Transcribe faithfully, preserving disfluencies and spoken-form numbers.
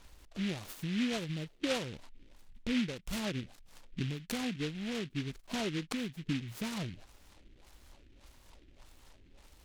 Yeah, you are my soul. Bring the party. You may guide your words with all the goods you desire.